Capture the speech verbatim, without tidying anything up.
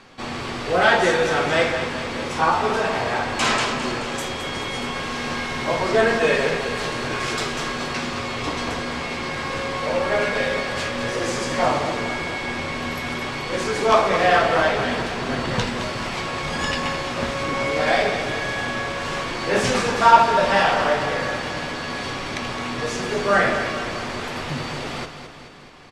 What I did is I make the top of the hat. What we're going to do, what we're going to do is this is covered. This is what we have right now. Okay? This is the top of the hat right here. This is the brim.